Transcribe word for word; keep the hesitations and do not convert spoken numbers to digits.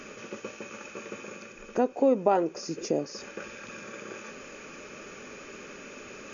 Какой банк сейчас?